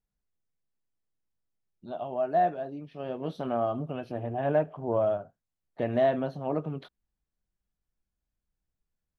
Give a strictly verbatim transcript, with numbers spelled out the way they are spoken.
لا هو لاعب قديم شويه. بص انا ممكن اسهلها لك. هو كان لاعب مثلا، هقول لك